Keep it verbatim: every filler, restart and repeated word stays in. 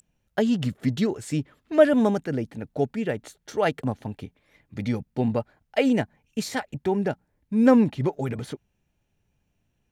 ꯑꯩꯒꯤ ꯚꯤꯗꯤꯑꯣ ꯑꯁꯤ ꯃꯔꯝ ꯑꯃꯠꯇ ꯂꯩꯇꯅ ꯀꯣꯄꯤꯔꯥꯏꯠ ꯁ꯭ꯇ꯭ꯔꯥꯏꯛ ꯑꯃ ꯐꯪꯈꯤ꯫ ꯚꯤꯗꯤꯑꯣ ꯄꯨꯝꯕ ꯑꯩꯅ ꯏꯁꯥ-ꯏꯇꯣꯝꯗ ꯅꯝꯈꯤꯕ ꯑꯣꯏꯔꯕꯁꯨ꯫